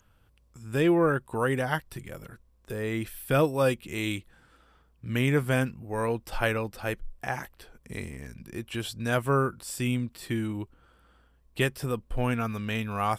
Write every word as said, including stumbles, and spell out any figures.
they were a great act together. They felt like a main event world title type act, and it just never seemed to get to the point on the main Raw